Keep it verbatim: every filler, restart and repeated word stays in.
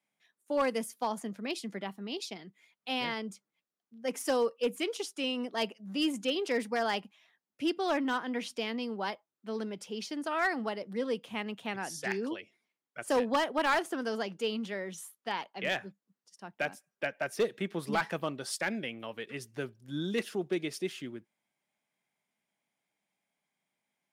for this false information, for defamation. And yeah. like, so it's interesting, like these dangers where like people are not understanding what the limitations are and what it really can and cannot exactly. do. That's so it. what what are some of those like dangers that I yeah. mean, just talked that's, about? That, that's it. People's yeah. lack of understanding of it is the literal biggest issue with